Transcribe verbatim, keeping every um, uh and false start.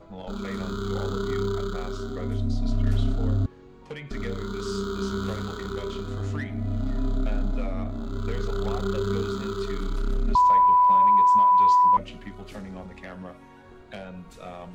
Well, Maynon, to all of you Unmasked brothers and sisters for putting together this, this incredible convention for free. And uh, there's a lot that goes into this type of planning. It's not just a bunch of people turning on the camera and um,